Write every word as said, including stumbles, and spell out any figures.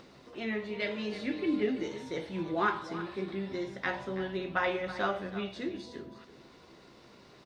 energy. That means you can do this if you want to. You can do this absolutely by yourself if you choose to.